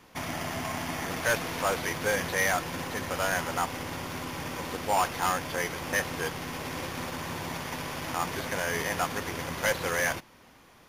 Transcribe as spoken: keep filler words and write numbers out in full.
The first was supposed to be burnt out, and since I don't have enough of supply current to even test it, I'm just going to end up ripping the compressor out.